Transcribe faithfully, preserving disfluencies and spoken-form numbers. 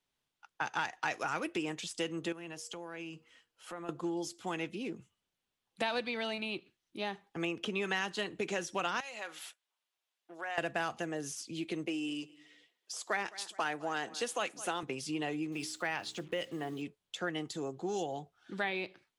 I, I, I would be interested in doing a story from a ghoul's point of view. That would be really neat. Yeah. I mean, can you imagine? Because what I have read about them is you can be scratched by one, just like zombies, you know, you can be scratched or bitten and you turn into a ghoul. Right.